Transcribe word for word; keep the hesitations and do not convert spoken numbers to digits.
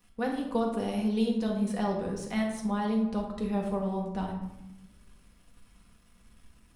When he got there, he leaned on his elbows and, smiling, talked to her for a long time.